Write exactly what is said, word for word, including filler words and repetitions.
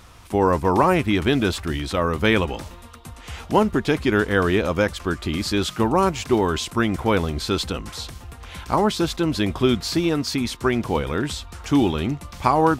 for a variety of industries are available. One particular area of expertise is garage door spring coiling systems. Our systems include C N C spring coilers, tooling, powered